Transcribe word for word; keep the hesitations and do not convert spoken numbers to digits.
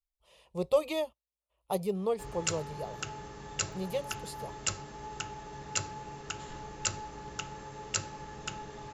В итоге один ноль в пользу одеяла. Неделю спустя.